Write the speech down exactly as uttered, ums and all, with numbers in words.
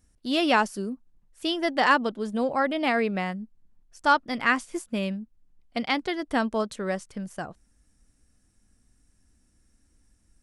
Ieyasu, seeing that the abbot was no ordinary man, stopped and asked his name, and entered the temple to rest himself.